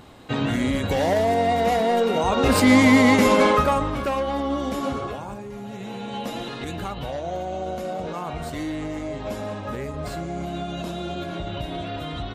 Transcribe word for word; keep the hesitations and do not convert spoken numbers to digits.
如果往事感到懷念，給我暗示明示。